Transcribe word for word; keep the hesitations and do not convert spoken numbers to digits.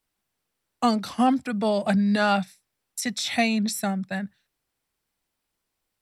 uncomfortable enough to change something.